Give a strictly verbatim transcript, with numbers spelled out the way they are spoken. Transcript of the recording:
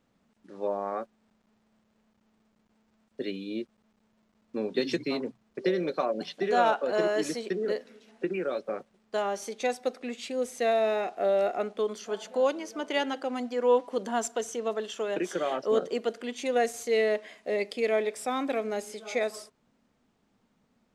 два, три. Ну, у тебя четыре. Катерина Михайловна, четыре да, раза. Три, э, три раза. Да, сейчас подключился э, Антон Швачко, несмотря на командировку. Да, спасибо большое. Прекрасно. Вот, и подключилась э, Кира Александровна сейчас.